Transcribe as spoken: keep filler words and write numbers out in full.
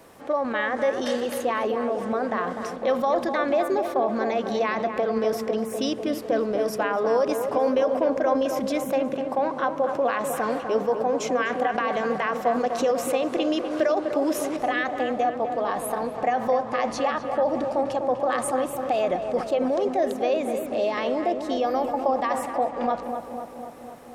Diplomada e iniciar um novo mandato. Eu volto da mesma forma, né, guiada pelos meus princípios, pelos meus valores, com o meu compromisso de sempre com a população. Eu vou continuar trabalhando da forma que eu sempre me propus para atender a população, para votar de acordo com o que a população espera. Porque muitas vezes, é, ainda que eu não concordasse com uma